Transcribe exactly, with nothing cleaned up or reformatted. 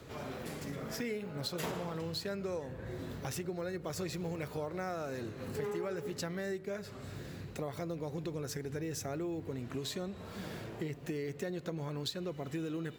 Sí, nosotros estamos anunciando, así como el año pasado hicimos una jornada del Festival de Fichas Médicas, trabajando en conjunto con la Secretaría de Salud, con Inclusión. Este, este año estamos anunciando a partir del lunes